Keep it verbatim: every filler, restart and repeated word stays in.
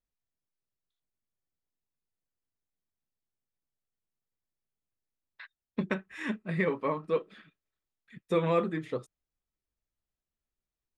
أيوه فاهم ت تمارضي بشخص